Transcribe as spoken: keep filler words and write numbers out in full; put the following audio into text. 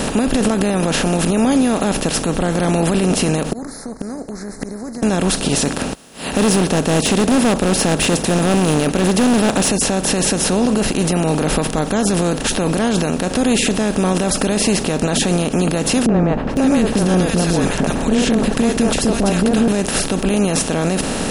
Мы предлагаем вашему вниманию авторскую программу Валентины Урсу, но уже в переводе на русский язык. Результаты очередного опроса общественного мнения, проведенного Ассоциацией социологов и демографов, показывают, что граждан, которые считают молдавско-российские отношения негативными, нами становится заметно больше. При этом число тех, кто поддерживает вступление страны